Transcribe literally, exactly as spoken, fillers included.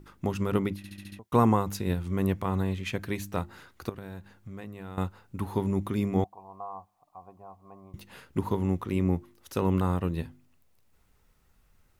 Môžeme robiť proklamácie v mene Pána Ježiša Krista, ktoré menia duchovnú klímu okolo nás a vedia zmeniť duchovnú klímu v celom národe.